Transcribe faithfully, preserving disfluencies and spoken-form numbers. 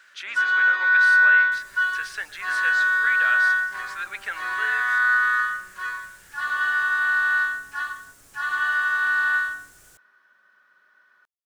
Jesus, we're no longer slaves to sin. Jesus has freed us so that we can live